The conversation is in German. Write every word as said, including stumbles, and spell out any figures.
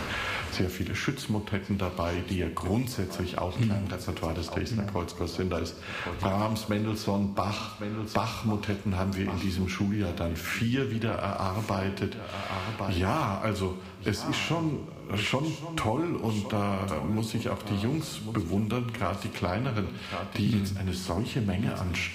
Sehr viele Schützmotetten dabei, die ja grundsätzlich auch in einem Repertoire des Dresdner Kreuzchors sind. Da ist Brahms, Mendelssohn, Bach. Bach-Motetten haben wir in diesem Schuljahr dann vier wieder erarbeitet. Ja, also es ist schon, schon toll und da muss ich auch die Jungs bewundern, gerade die kleineren, die jetzt eine solche Menge an